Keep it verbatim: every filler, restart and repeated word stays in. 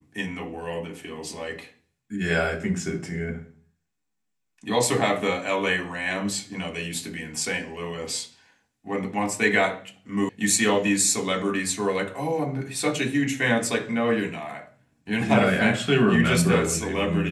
in the world, it feels like. Yeah, I think so too. You also have the L A Rams. You know, they used to be in Saint Louis. When once they got moved, you see all these celebrities who are like, "Oh, I'm such a huge fan." It's like, no, you're not. You're not Yeah, a I fan. actually You're remember just a when they moved celebrity.